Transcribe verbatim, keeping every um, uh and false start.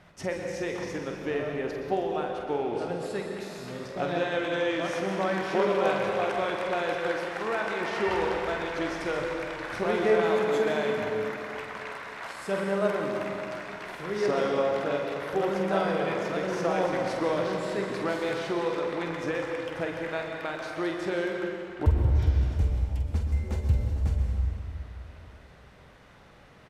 ten six in the fifth, he has four match balls. seven six. And there it is. What a match by both players. There's Grammy Short manages to close out the game. seven eleven. So after forty-nine minutes of exciting squash, it's Remy Short that wins it, taking that match three two.